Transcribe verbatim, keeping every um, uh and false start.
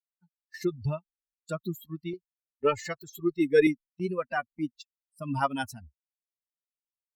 शुद्ध, चतुश्रुति र शतश्रुति गरी तीनवटा पिच सम्भावना छन्।